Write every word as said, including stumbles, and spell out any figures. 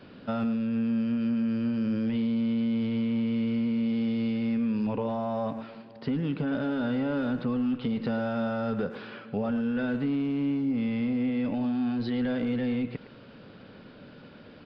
ميم را تلك آيات الكتاب والذي أنزل إليك